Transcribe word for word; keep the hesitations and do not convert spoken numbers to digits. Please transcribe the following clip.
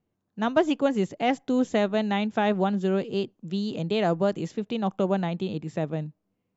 Number sequence is S two seven nine five one zero eight V and date of birth is fifteen October nineteen eighty seven